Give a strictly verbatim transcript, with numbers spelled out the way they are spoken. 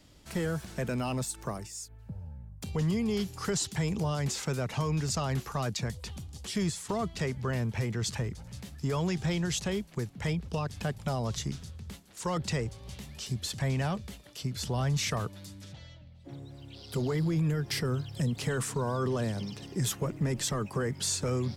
Care at an honest price. When you need crisp paint lines for that home design project, choose Frog Tape brand painter's tape, the only painter's tape with paint block technology. Frog Tape keeps paint out, keeps lines sharp. The way we nurture and care for our land is what makes our grapes so